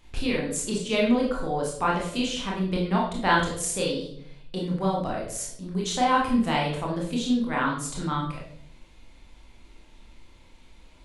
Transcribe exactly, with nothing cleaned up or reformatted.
Appearance is generally caused by the fish having been knocked about at sea in wellboats, in which they are conveyed from the fishing grounds to market.